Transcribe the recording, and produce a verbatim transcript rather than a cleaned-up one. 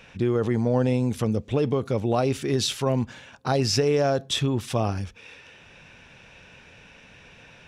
do every morning from the Playbook of Life is from Isaiah two five.